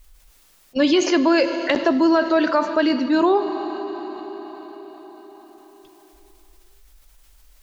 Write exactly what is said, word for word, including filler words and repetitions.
Но если бы это было только в Политбюро,